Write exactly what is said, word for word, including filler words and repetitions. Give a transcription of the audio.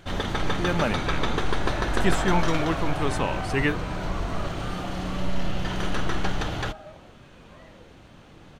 일 년 만인데요. 특히 수영 종목을 통틀어서 세계